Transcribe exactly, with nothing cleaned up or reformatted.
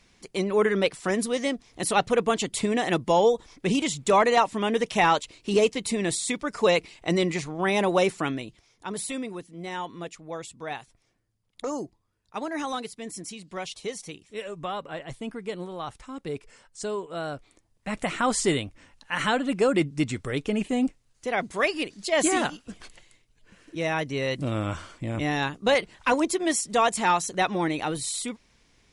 in order to make friends with him. And so I put a bunch of tuna in a bowl, but he just darted out from under the couch. He ate the tuna super quick and then just ran away from me. I'm assuming with now much worse breath. Ooh. I wonder how long it's been since he's brushed his teeth. Yeah, Bob, I, I think we're getting a little off topic. So uh, back to house sitting. How did it go? Did did you break anything? Did I break it? Jesse. Yeah, yeah I did. Uh, yeah. Yeah. But I went to Miss Dodd's house that morning. I was super